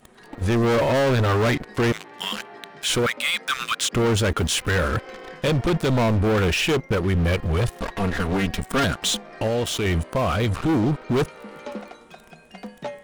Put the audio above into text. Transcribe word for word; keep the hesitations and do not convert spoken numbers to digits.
They were all in our right frame of mind, so I gave them what stores I could spare, and put them on board a ship that we met with on her way to France, all save five who, with